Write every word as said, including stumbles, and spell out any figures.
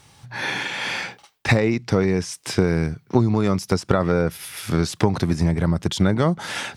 tej to jest, ujmując tę sprawę w, z punktu widzenia gramatycznego,